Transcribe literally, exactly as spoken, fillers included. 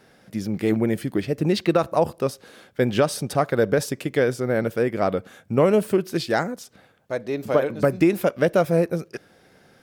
diesem Game-Winning-Field Goal. Ich hätte nicht gedacht auch, dass, wenn Justin Tucker der beste Kicker ist in der N F L gerade, neunundvierzig Yards bei den Verhältnissen, bei, bei den Ver- Wetterverhältnissen,